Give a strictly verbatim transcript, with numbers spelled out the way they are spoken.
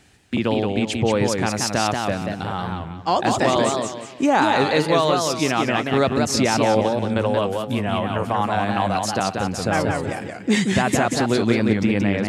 Beatle, Beach Boys kind of stuff, and um, as well as yeah, as well as you know, I mean, I grew up in Seattle in the middle of you know Nirvana and all that stuff, and so that's absolutely in the D N A as